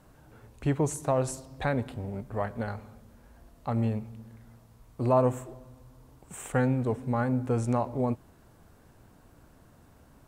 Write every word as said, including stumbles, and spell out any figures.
People start panicking right now. I mean, a lot of friends of mine does not want